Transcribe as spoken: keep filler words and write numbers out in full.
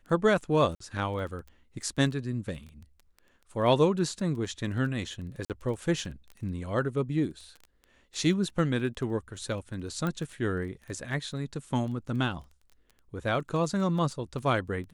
Her breath was, however, expended in vain, for although distinguished in her nation as a proficient in the art of abuse, she was permitted to work herself into such a fury as actually to foam at the mouth, without causing a muscle to vibrate